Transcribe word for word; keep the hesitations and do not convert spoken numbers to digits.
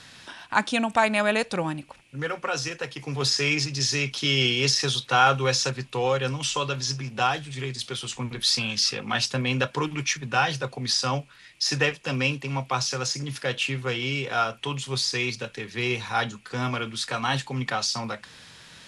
aqui no painel eletrônico. Primeiro é um prazer estar aqui com vocês e dizer que esse resultado, essa vitória, não só da visibilidade do direito das pessoas com deficiência, mas também da produtividade da comissão, se deve também ter uma parcela significativa aí a todos vocês da T V, Rádio, Câmara, dos canais de comunicação da